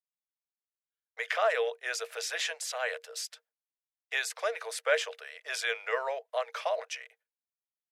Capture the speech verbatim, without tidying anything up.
Mikhail is a physician-scientist. His clinical specialty is in neuro-oncology.